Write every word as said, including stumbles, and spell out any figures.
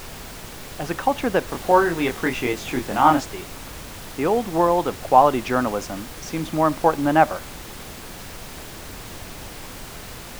As a culture that purportedly appreciates truth and honesty, the old world of quality journalism seems more important than ever.